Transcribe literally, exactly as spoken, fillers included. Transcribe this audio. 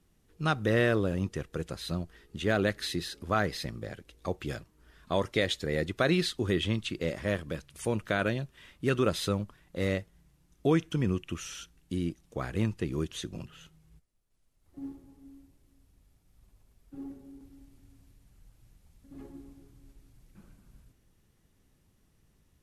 Na bela interpretação de Alexis Weissenberg, ao piano. A orquestra é de Paris, o regente é Herbert von Karajan e a duração é oito minutos e quarenta e oito segundos.